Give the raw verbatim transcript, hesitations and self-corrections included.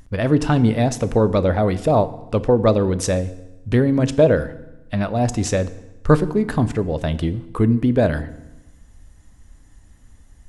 But every time he asked the poor brother how he felt, the poor brother would say, "Very much better." And at last he said, "Perfectly comfortable, thank you. Couldn't be better."